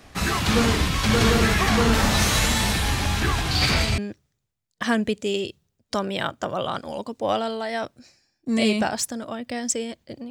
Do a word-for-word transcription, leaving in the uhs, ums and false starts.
Hän piti Tomia tavallaan ulkopuolella ja niin. ei päästänyt oikein siihen, niin